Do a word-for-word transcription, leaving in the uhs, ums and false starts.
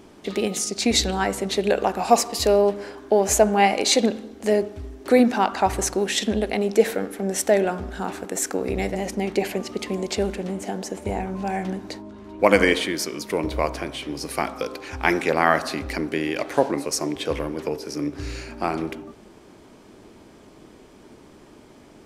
It should be institutionalised and should look like a hospital or somewhere. It shouldn't, the Green Park half of the school shouldn't look any different from the Stowlawn half of the school. You know, there's no difference between the children in terms of their environment. One of the issues that was drawn to our attention was the fact that angularity can be a problem for some children with autism, and